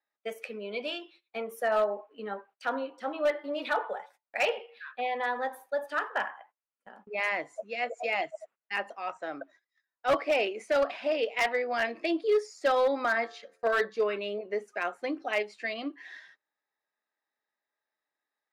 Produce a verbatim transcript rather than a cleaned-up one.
this community. And so, you know, tell me, tell me what you need help with. Right. And uh, let's, let's talk about it. So. Yes, yes, yes. That's awesome. Okay. So, hey, everyone, thank you so much for joining this SpouseLink live stream.